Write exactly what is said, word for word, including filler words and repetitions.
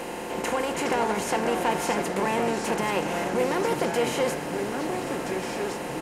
twenty-two dollars and seventy-five cents brand new today. Remember the dishes? Remember the dishes?